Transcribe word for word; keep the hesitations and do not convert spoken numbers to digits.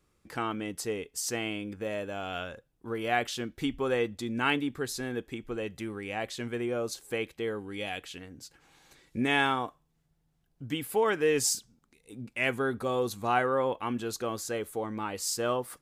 commented saying that uh, reaction people that do ninety percent of the people that do reaction videos fake their reactions. Now, before this ever goes viral, I'm just going to say for myself,